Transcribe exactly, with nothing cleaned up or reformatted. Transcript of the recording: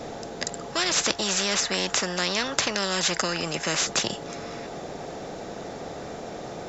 What is the easiest way to Nanyang Technological University?